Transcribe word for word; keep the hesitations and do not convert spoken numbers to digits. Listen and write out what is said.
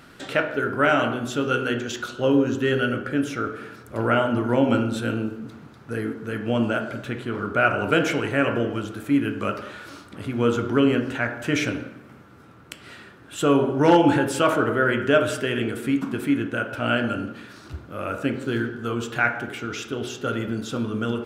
kept their ground, and so then they just closed in in a pincer around the Romans, and they, they won that particular battle. Eventually Hannibal was defeated, but he was a brilliant tactician. So Rome had suffered a very devastating defeat at that time, and uh, I think those tactics are still studied in some of the military